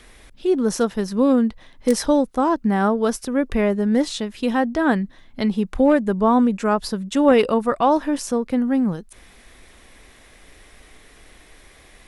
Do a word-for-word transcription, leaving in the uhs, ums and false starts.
Heedless of his wound, his whole thought now was to repair the mischief he had done, and he poured the balmy drops of joy over all her silken ringlets.